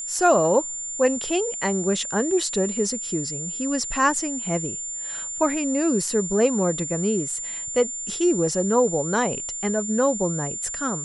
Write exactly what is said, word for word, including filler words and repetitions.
So, when King Anguish understood his accusing, he was passing heavy, for he knew Sir Blamor de Ganys, that he was a noble knight, and of noble knights come.